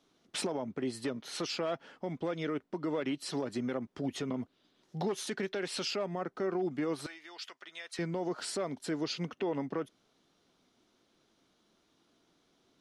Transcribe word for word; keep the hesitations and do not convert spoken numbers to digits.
По словам президента США, он планирует поговорить с Владимиром Путиным. Госсекретарь США Марко Рубио заявил, что принятие новых санкций Вашингтоном против